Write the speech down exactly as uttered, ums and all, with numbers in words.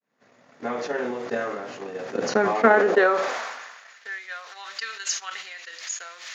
Now turn and look down, actually. That's what I'm trying to do. There you go. Well, I'm doing this one-handed, so...